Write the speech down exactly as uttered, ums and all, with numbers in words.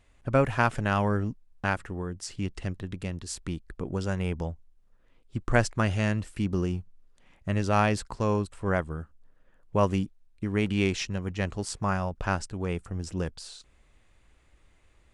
About half an hour afterwards he attempted again to speak, but was unable. He pressed my hand feebly, and his eyes closed forever, while the irradiation of a gentle smile passed away from his lips.